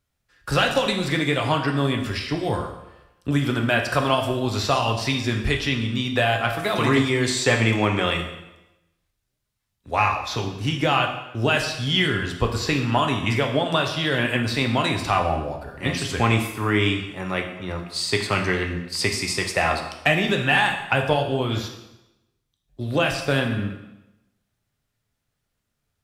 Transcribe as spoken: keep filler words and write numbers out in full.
Because I thought he was going to get one hundred million dollars for sure, leaving the Mets, coming off what was a solid season, pitching, you need that. I forgot what Three he Three years, seventy-one million dollars. Wow, so he got less years, but the same money. He's got one less year and, and the same money as Taijuan Walker. Interesting. twenty-three and like, you know, six hundred sixty-six thousand. And even that, I thought was less than